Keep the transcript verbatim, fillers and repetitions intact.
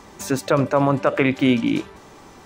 सिस्टम ته منتقل کیږي.